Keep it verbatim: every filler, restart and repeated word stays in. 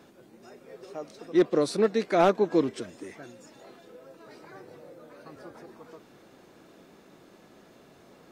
ये प्रश्नटी क्या करुचंती